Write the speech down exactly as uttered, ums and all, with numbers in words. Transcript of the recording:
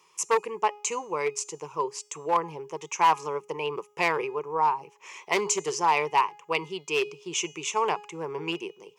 spoken but two words to the host to warn him that a traveler of the name of Perry would arrive, and to desire that, when he did, he should be shown up to him immediately.